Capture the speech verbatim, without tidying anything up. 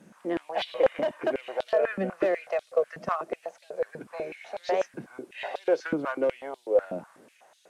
No, we didn't. That would have been very difficult to talk and discover the face, right? As soon as I know you, uh,